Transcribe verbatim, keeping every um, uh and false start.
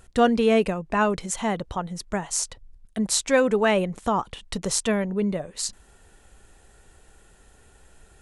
Don Diego bowed his head upon his breast, and strode away in thought to the stern windows.